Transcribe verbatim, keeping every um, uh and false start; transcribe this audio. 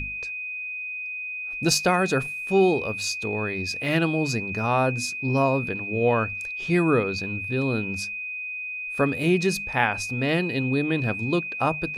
The stars are full of stories, animals and gods, love and war, heroes and villains. From ages past, men and women have looked up at